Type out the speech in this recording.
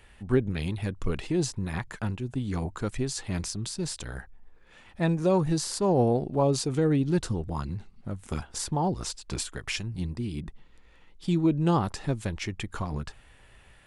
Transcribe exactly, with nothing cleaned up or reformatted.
Bridmain had put his neck under the yoke of his handsome sister, and though his soul was a very little one, of the smallest description, indeed, he would not have ventured to call it